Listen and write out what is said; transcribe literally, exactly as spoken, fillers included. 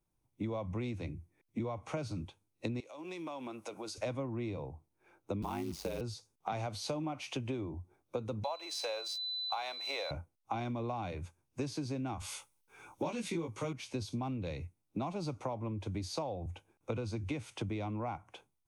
You are breathing. You are present in the only moment that was ever real. The mind says, I have so much to do, but the body says, I am here. I am alive. This is enough. What if you approach this Monday, not as a problem to be solved, but as a gift to be unwrapped?